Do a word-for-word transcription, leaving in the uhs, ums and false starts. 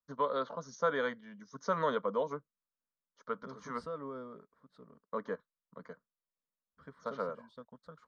C'est pas- euh, je crois que c'est ça les règles du, du futsal, non, il n'y a pas d'enjeu. Tu peux te Euh, mettre où tu veux. futsal, ouais, ouais, futsal, ouais. Ok, ok. Après, Ça, je futsal, savais c'est du alors. cinq contre cinq, je crois.